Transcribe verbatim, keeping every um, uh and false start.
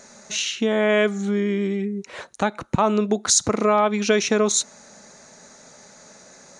siewy. Tak Pan Bóg sprawi, że się roz...